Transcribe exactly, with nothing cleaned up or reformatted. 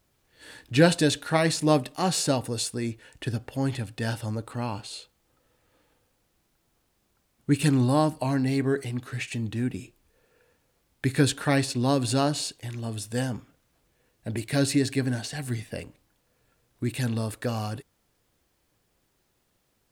just as Christ loved us selflessly to the point of death on the cross. We can love our neighbor in Christian duty because Christ loves us and loves them. And because he has given us everything, we can love God.